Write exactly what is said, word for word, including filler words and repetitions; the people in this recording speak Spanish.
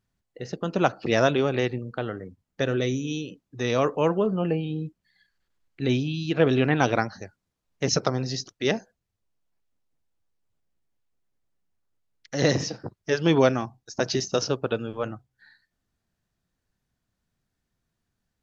Ese cuento La criada lo iba a leer y nunca lo leí. Pero leí de Or- Orwell, no leí, leí Rebelión en la Granja. ¿Esa también es distopía? Es, es muy bueno, está chistoso, pero es muy bueno.